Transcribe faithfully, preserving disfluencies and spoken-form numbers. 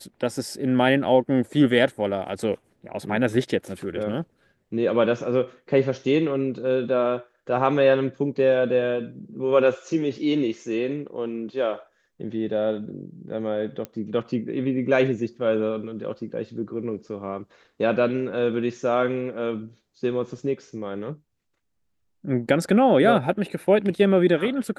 das ist in meinen Augen viel wertvoller. Also ja, aus meiner Sicht jetzt natürlich. Ja. Ne? Nee, aber das also kann ich verstehen und äh, da, da haben wir ja einen Punkt, der, der, wo wir das ziemlich ähnlich sehen und ja, irgendwie da, da mal doch die, doch die, irgendwie die gleiche Sichtweise und, und auch die gleiche Begründung zu haben. Ja, dann äh, würde ich sagen, äh, sehen wir uns das nächste Mal, ne? Ganz genau, ja, ja. Hat mich gefreut, mit dir mal wieder reden zu können.